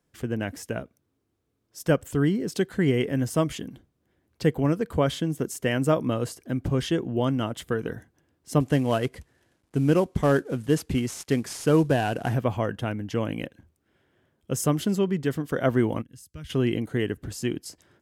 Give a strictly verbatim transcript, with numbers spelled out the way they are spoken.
for the next step. Step three is to create an assumption. Take one of the questions that stands out most and push it one notch further. Something like, the middle part of this piece stinks so bad I have a hard time enjoying it. Assumptions will be different for everyone, especially in creative pursuits,